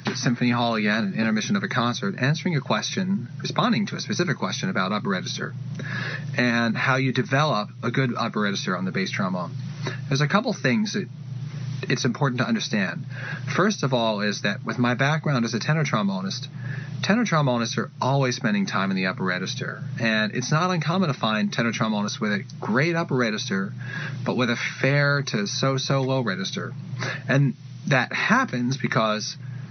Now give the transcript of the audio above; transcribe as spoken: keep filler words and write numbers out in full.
Symphony Hall again, an intermission of a concert, answering a question, responding to a specific question about upper register and how you develop a good upper register on the bass trombone. There's a couple things that it's important to understand. First of all is that with my background as a tenor trombonist, tenor trombonists are always spending time in the upper register. And it's not uncommon to find tenor trombonists with a great upper register, but with a fair to so-so low register. And that happens because